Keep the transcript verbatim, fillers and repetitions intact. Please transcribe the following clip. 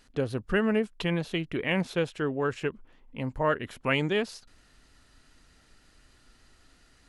Does a primitive tendency to ancestor worship in part explain this?